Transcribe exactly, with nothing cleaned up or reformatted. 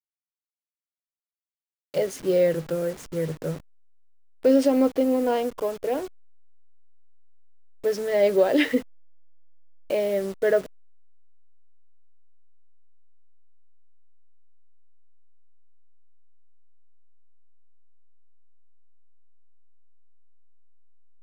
Es cierto, es cierto. Pues, o sea, no tengo nada en contra. Pues me da igual. eh, pero